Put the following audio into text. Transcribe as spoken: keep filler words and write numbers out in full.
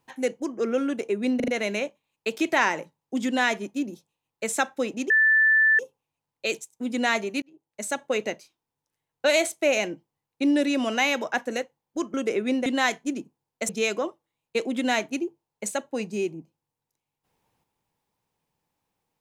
nder ɓurɗo lollude e windere nde e kitaale ujunaji ɗiɗi e sappo e ɗiɗi e ujunaji ɗiɗi e sappo e tati. E S P N innirimo nayeɓo athlete ɓurɗude e winde ujunaji ɗiɗi e jeegom e ujunaji ɗiɗi e sappo e jeeɗiɗi.